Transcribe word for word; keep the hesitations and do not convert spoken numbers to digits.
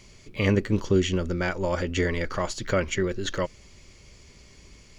and the conclusion of the Matt Lawhead journey across the country with his girl.